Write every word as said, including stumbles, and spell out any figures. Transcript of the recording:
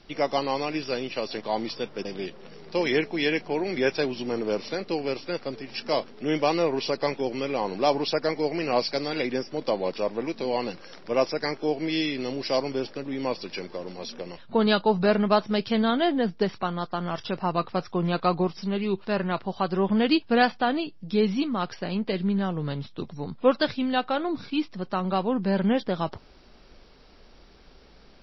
Իգական անալիզը ինչ ասենք ամիսներ պետք է թող երկու-երեք օրում եթե ուզում են վերցնեն, թող վերցնեն, խնդիր չկա։ Նույն բանը ռուսական կողմն էլ անում։ Լավ, ռուսական կողմին հասկանալի է իրենց մոտ է վաճառվելու, թող անեն։ Վրացական կողմի նմուշարում վերցնելու իմաստը չեմ կարող հասկանալ։ Կոնյակով բեռնված մեքենաներն ըստ դեսպանատան առջև հավաքված կոնյակագործների ու բեռնափոխադրողների Վրաստանի Գեզի մաքսային տերմինալում են ստուգվում, որտեղ հիմնականում խիստ վտանգավոր բեռներ տեղափոխվում